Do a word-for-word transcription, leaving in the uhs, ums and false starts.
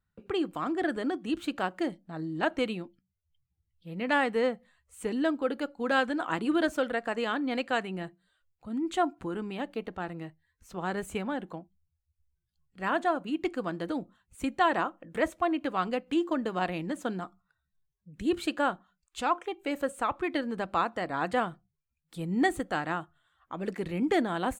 எப்படி வாங்கறதுன்னு தீப்ஷிகாக்கு நல்லா தெரியும். என்னடா இது, செல்லம் கொடுக்க கூடாதுன்னு அறிவுரை சொல்ற கதையான்னு நினைக்காதீங்க. கொஞ்சம் பொறுமையா கேட்டு பாருங்க, சுவாரஸ்யமா இருக்கும். ராஜா வீட்டுக்கு வந்ததும் சித்தாரா ட்ரெஸ் பண்ணிட்டு வாங்க, டீ கொண்டு வரேன்னு சொன்னான். தீப்ஷிகா சாக்லேட் வேஃபர் சாப்பிட்டுட்டு இருந்ததை பார்த்த ராஜா, என்ன சித்தாரா, அவளுக்கு ரெண்டு நாளா